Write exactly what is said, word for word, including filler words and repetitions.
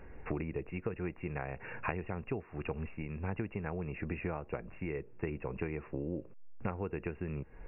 福利的机构就会进来，还有像就服中心，他就进来问你需不需要转介这一种就业服务。那或者就是你